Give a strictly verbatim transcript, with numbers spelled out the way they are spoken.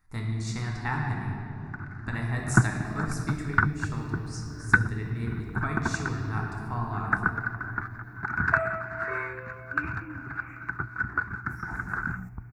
Then you shan't have any. But a head stuck close between your shoulders, so that it made me quite sure not to fall off.